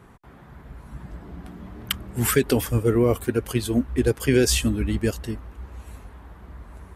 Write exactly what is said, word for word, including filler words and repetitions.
Vous faites enfin valoir que la prison est la privation de liberté.